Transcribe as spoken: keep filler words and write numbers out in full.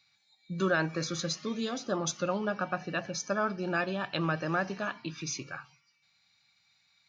Durante sus estudios demostró una capacidad extraordinaria en matemática y física.